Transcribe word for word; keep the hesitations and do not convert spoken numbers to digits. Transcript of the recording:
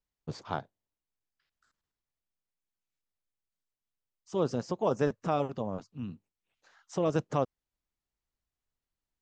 はい。そうですね。そこは絶対あると思います。うん。それは絶対ある。